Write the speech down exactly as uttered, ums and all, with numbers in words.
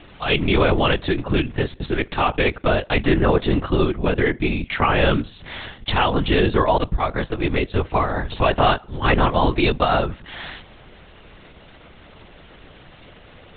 I knew I wanted to include this specific topic, but I didn't know what to include, whether it be triumphs, challenges, or all the progress that we've made so far. So I thought, why not all of the above?